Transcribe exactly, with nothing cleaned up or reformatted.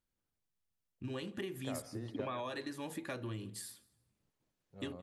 Não é Cara, imprevisto você que uma já. hora eles vão ficar doentes. Eu, Aham.